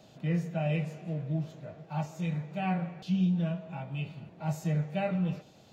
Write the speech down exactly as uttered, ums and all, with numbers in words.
que esta Expo busca acercar China a México, acercarnos